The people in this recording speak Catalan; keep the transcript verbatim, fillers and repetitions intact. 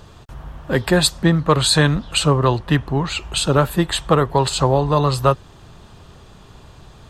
Aquest vint per cent sobre el tipus serà fix per a qualsevol de les dates.